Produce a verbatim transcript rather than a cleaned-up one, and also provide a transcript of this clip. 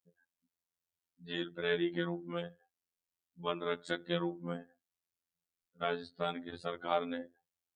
jail प्रहरी के रूप में, वन रक्षक के रूप में राजस्थान की सरकार ने